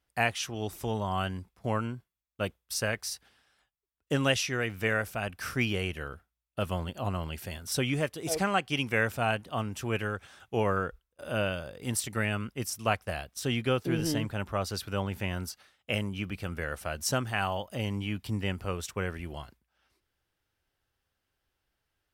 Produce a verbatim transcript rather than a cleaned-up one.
actual full-on porn, like sex, unless you're a verified creator of only on OnlyFans. So you have to. It's okay. kind of like getting verified on Twitter or uh, Instagram. It's like that. So you go through mm-hmm. the same kind of process with OnlyFans, and you become verified somehow, and you can then post whatever you want.